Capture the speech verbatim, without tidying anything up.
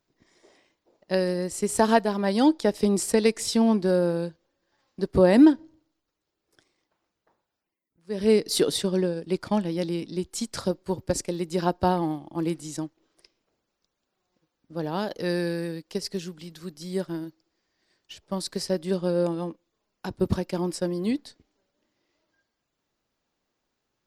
Euh, c'est Sarah Darmaillan qui a fait une sélection de, de poèmes. Vous verrez sur, sur l'écran, là, il y a les, les titres pour, parce qu'elle ne les dira pas en, en les disant. Voilà. Euh, Qu'est-ce que j'oublie de vous dire? Je pense que ça dure euh, à peu près quarante-cinq minutes.